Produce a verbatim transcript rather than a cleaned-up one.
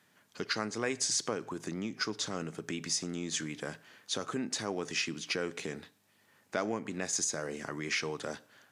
Her translator spoke with the neutral tone of a B B C newsreader, so I couldn't tell whether she was joking. That won't be necessary, I reassured her.